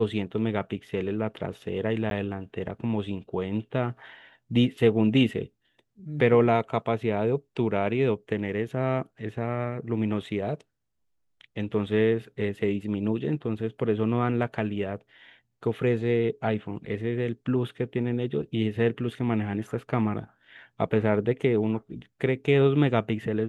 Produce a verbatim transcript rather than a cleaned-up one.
doscientos megapíxeles la trasera y la delantera como cincuenta, di- según dice, pero Ujú. la capacidad de obturar y de obtener esa, esa luminosidad, entonces eh, se disminuye, entonces por eso no dan la calidad que ofrece iPhone. Ese es el plus que tienen ellos y ese es el plus que manejan estas cámaras. A pesar de que uno cree que dos megapíxeles